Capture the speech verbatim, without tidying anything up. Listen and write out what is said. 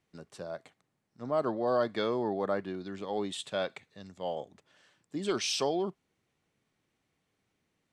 in the tech. No matter where I go or what I do, there's always tech involved. These are solar